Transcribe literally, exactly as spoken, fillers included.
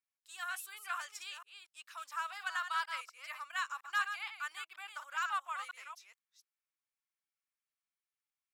की अहाँ सुनि रहल छी? ई खौंझाबै वाला बात अछि जे हमरा अपना के अनेक बेर दोहराबऽ पड़ैत अछि।